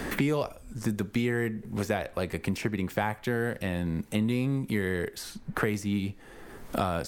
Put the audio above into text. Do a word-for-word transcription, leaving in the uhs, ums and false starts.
feel that the beard, was that like a contributing factor in ending your crazy uh,